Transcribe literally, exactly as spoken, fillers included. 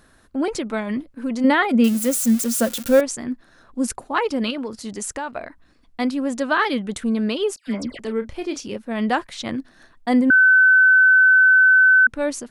Winterbourne, who denied the existence of such a person, was quite unable to discover, and he was divided between amazement at the rapidity of her induction and Persephone.